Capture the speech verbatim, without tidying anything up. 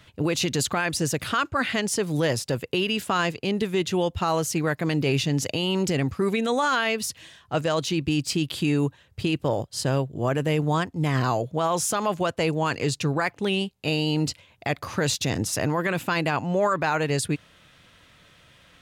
which it describes as a comprehensive list of eighty-five individual policy recommendations aimed at improving the lives of L G B T Q people. So what do they want now? Well, some of what they want is directly aimed at Christians, and we're going to find out more about it as we